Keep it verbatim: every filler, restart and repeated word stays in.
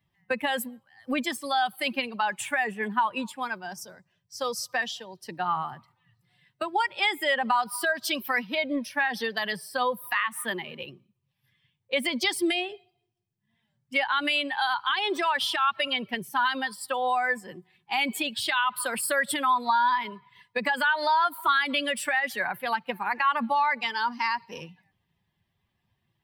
because we just love thinking about treasure and how each one of us are so special to God. But what is it about searching for hidden treasure that is so fascinating? Is it just me? Yeah, I mean, uh, I enjoy shopping in consignment stores and antique shops or searching online because I love finding a treasure. I feel like if I got a bargain, I'm happy.